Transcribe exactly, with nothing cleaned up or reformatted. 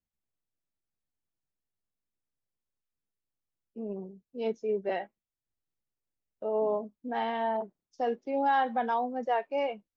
हम्म, ये चीज है। तो मैं चलती हूँ यार, बनाऊं मैं जाके।